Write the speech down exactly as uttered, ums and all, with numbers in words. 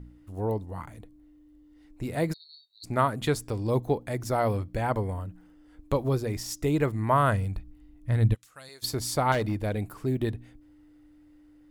worldwide. The exile was not just the local exile of Babylon, but was a state of mind and a depraved society that included